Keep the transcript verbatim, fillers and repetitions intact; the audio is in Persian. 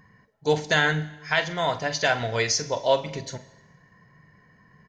گفتند حجم آتش در مقایسه با آبی که تو